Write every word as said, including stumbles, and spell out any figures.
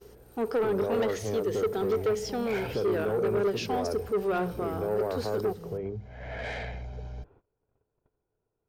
Encore un grand merci de cette invitation et puis euh, d'avoir la chance de pouvoir euh, tous se rencontrer.